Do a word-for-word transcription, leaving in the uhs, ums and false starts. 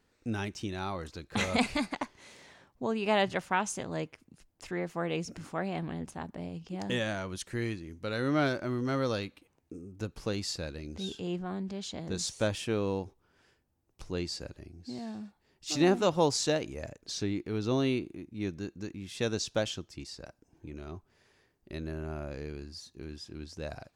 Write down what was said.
nineteen hours to cook. Well, you got to defrost it like three or four days beforehand when it's that big. Yeah. Yeah, it was crazy. But I remember, I remember like the place settings. The Avon dishes. The special place settings. Yeah. She didn't have the whole set yet, so you, it was only you. The, the, you she had the specialty set, you know, and then uh, it was it was it was that.